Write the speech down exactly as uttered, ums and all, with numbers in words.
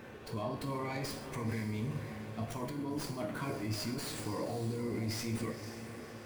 To authorize programming, a portable smart card is used for older receivers.